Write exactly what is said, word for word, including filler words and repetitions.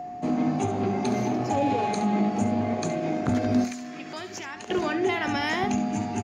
இப்போ சாப்டர் ஒன்ல நம்ம